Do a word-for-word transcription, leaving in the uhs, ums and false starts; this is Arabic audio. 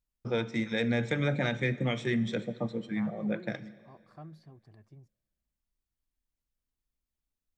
ثلاثين، لان الفيلم ده كان ألفين واتنين وعشرين مش ألفين وخمسة وعشرين، اه اه ده بقول لك كان. اه خمسة وتلاتين.